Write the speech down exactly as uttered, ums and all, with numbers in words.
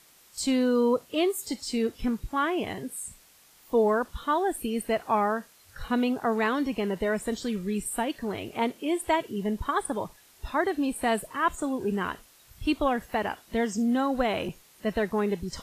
to institute compliance for policies that are coming around again, that they're essentially recycling. And is that even possible? Part of me says absolutely not. People are fed up. There's no way that they're going to be